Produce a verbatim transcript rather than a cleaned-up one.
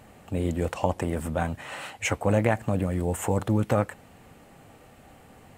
négy öt hat évben. És a kollégák nagyon jól fordultak,